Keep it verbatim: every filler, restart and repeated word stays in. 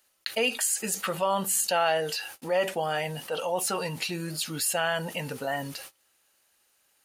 Aix is Provence-styled red wine that also includes Roussanne in the blend.